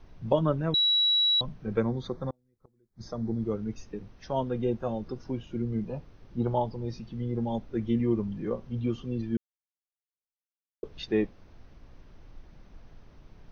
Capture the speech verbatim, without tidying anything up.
Bana ne ve ben onu satın almayı kabul etmişsem bunu görmek isterim. Şu anda G T A altı full sürümüyle yirmi altı Mayıs iki bin yirmi altıda geliyorum diyor. Videosunu izliyor. İşte